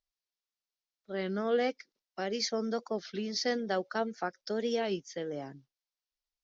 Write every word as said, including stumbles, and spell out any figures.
Renaultek Paris ondoko Flinsen daukan faktoria itzelean.